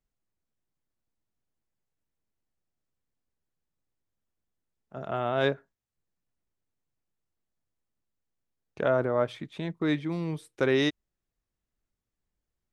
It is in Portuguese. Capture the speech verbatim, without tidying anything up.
Ah, é. Cara, eu acho que tinha coisa de uns três.